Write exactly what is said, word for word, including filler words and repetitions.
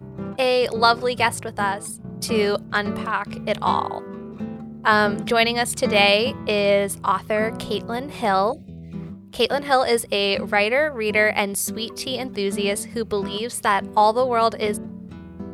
a lovely guest with us to unpack it all. Um, joining us today is author Caitlin Hill. Caitlin Hill is a writer, reader, and sweet tea enthusiast who believes that all the world is